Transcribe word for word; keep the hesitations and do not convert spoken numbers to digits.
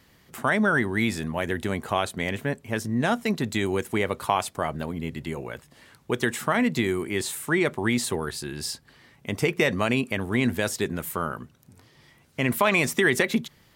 Primary reason why they're doing cost management has nothing to do with we have a cost problem that we need to deal with. What they're trying to do is free up resources and take that money and reinvest it in the firm. And in finance theory, it's actually